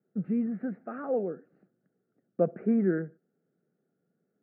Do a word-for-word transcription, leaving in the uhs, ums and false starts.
Jesus' followers. But Peter